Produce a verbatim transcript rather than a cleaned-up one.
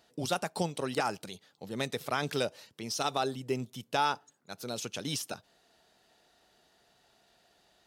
usata contro gli altri. Ovviamente Frankl pensava all'identità nazionalsocialista.